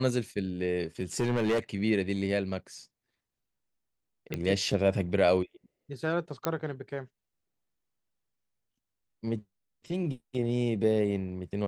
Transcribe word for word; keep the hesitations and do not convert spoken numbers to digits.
نازل في ال... في السينما اللي هي الكبيره دي، اللي هي الماكس، اللي هي الشاشة بتاعتها كبيره قوي. دي سعر التذكرة كانت بكام؟ ميتين جنيه باين، ميتين